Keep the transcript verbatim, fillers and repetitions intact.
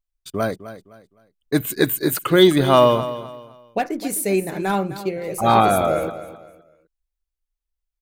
Like, like, like, like. It's it's it's crazy how. What did you say now? Now I'm curious. Uh,